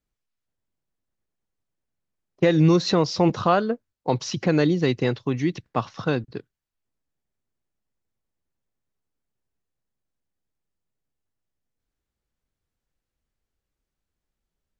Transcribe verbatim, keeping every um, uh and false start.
Quelle notion centrale en psychanalyse a été introduite par Freud?